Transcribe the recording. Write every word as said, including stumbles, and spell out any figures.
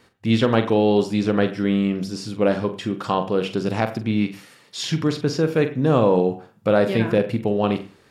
these are my goals, these are my dreams, this is what I hope to accomplish. Does it have to be super specific? No, but I yeah. think that people want to